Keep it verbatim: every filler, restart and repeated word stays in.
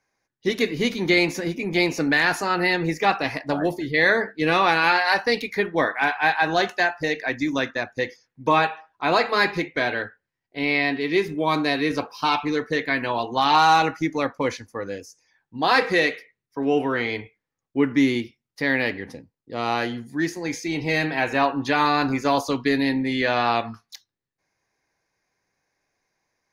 he could he can gain he can gain some mass on him. He's got the the wolfy hair, you know, and I, I think it could work. I, I I like that pick. I do like that pick, but I like my pick better, and it is one that is a popular pick. I know a lot of people are pushing for this. My pick for Wolverine would be Taron Egerton. Uh, you've recently seen him as Elton John. He's also been in the um,